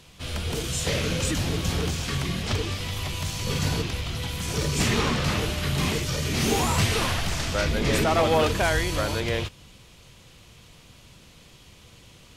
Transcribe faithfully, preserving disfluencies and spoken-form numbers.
Brandon gang. Start a wall carry. Brandon gang.